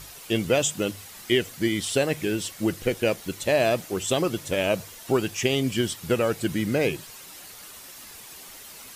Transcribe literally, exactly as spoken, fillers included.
investment if the Senecas would pick up the tab or some of the tab for the changes that are to be made.